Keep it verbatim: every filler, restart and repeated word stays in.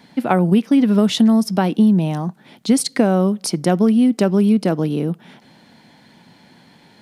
our weekly devotionals by email, just go to w w w